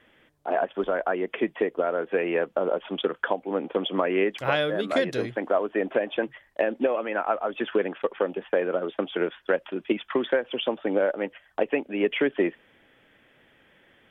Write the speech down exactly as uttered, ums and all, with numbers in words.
I, I suppose I, I could take that as a uh, as some sort of compliment in terms of my age. But, I, we um, could I do. don't think that was the intention. Um, no, I mean, I, I was just waiting for, for him to say that I was some sort of threat to the peace process or something. There. I mean, I think the uh, truth is,